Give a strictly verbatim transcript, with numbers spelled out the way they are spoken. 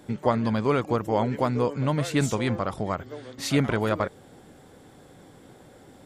cuando me duele el cuerpo, aun cuando no me siento bien para jugar. Siempre voy a aparecer.